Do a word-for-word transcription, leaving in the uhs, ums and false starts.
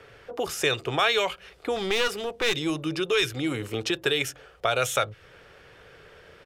por cento maior que o mesmo período de dois mil e vinte e três. Para saber